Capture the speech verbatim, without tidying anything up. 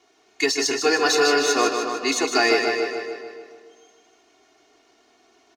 que se acercó demasiado al sol, le hizo caer.